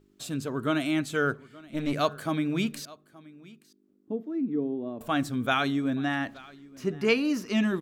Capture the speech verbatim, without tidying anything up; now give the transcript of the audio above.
questions that we're going to answer in the upcoming weeks. Hopefully you'll uh, find some value in that. Today's interview